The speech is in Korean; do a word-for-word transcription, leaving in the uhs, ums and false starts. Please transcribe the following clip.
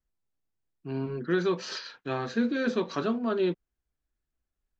음, 그래서, 야, 세계에서 가장 많이